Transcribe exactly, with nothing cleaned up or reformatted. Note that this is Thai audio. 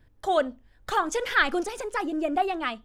คุณของฉันหายคุณจะให้ฉันใจเย็นๆได้ยังไง